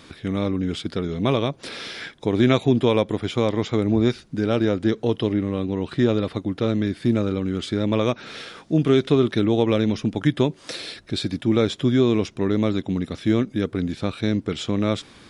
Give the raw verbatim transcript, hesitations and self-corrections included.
Regional Universitario de Málaga. Coordina junto a la profesora Rosa Bermúdez del área de otorrinolaringología de la Facultad de Medicina de la Universidad de Málaga un proyecto del que luego hablaremos un poquito, que se titula Estudio de los problemas de comunicación y aprendizaje en personas